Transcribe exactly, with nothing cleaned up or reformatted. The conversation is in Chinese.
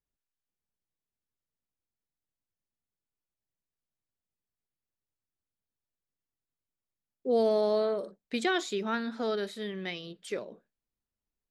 我比较喜欢喝的是美酒。